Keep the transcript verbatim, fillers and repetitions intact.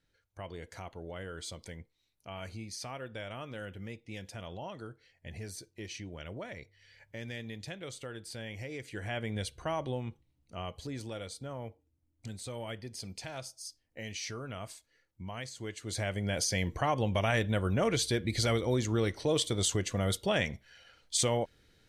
probably a copper wire or something. Uh, he soldered that on there to make the antenna longer, and his issue went away. And then Nintendo started saying, hey, if you're having this problem, uh, please let us know. And so I did some tests, and sure enough, my Switch was having that same problem, but I had never noticed it because I was always really close to the Switch when I was playing. So